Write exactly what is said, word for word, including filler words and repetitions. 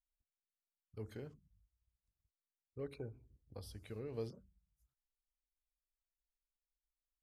Ok, ok. Bah, c'est curieux, vas-y.